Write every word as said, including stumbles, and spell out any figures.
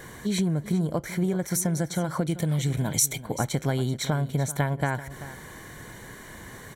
Žím k ní od chvíle, co jsem začala chodit na žurnalistiku a četla její články na stránkách